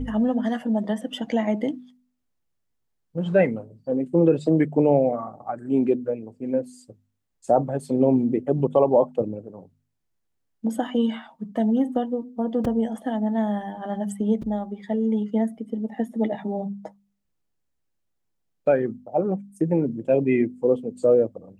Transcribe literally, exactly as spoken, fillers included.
بيتعاملوا معانا في المدرسة بشكل عادل؟ مش دايما، يعني في مدرسين بيكونوا عادلين جدا، وفي ناس ساعات بحس انهم بيحبوا طلبة اكتر من غيرهم. ده صحيح، والتمييز برضو برضو ده بيأثر علينا، على نفسيتنا، وبيخلي في ناس كتير بتحس بالإحباط. طيب، هل حسيت انك بتاخدي فرص متساوية في